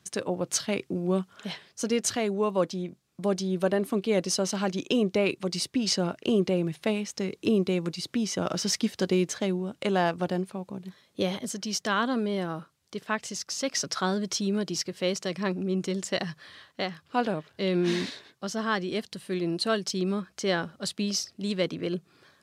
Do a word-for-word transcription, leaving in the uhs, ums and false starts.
over tre uger. Ja. Så det er tre uger, hvor de, hvor de, hvordan fungerer det så? Så har de en dag, hvor de spiser, en dag med faste, en dag, hvor de spiser, og så skifter det i tre uger. Eller hvordan foregår det? Ja, altså de starter med at, det er faktisk seksogtredive timer, de skal faste ad gangen, mine deltagere. Ja. Hold da op. Øhm, og så har de efterfølgende tolv timer til at, at spise lige, hvad de vil.